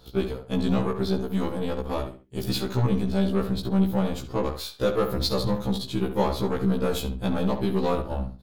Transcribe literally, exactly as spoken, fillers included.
Speaker, and do not represent the view of any other party. If this recording contains reference to any financial products, that reference does not constitute advice or recommendation and may not be relied upon.